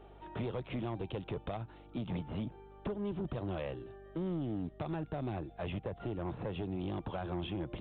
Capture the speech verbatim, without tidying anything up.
Puis reculant de quelques pas, il lui dit « Tournez-vous, Père Noël. Hum, pas mal, pas mal, ajouta-t-il en s'agenouillant pour arranger un pli